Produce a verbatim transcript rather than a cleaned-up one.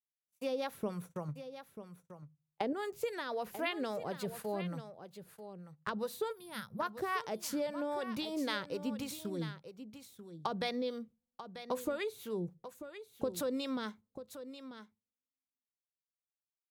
Teya from from. Teya from from. Eno nti na wofre no ogyefo no ogyefo no abosomi a waka achie no din na edidi suwe edidi suwe obenim obenim oforisu oforisu kotonima kotonima